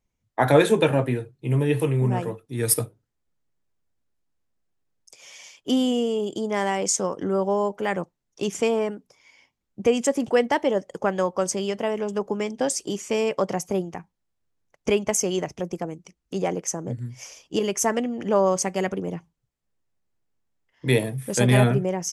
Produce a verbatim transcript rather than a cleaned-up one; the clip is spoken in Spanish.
Acabé súper rápido y no me dijo ningún Vaya. error y ya está. Y, y nada, eso. Luego, claro, hice, te he dicho cincuenta, pero cuando conseguí otra vez los documentos hice otras treinta treinta seguidas prácticamente, y ya el examen. Ujú. Y el examen lo saqué a la primera. Bien, Lo saqué a la genial. primera,